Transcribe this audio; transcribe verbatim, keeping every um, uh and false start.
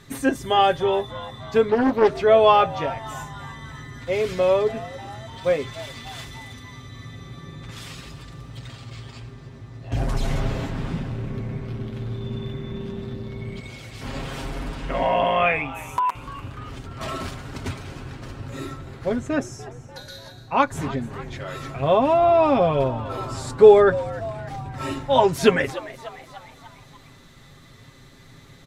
this module to move or throw objects. Aim mode. Wait. Nice. What is this? Oxygen recharge. Oh, score ultimate.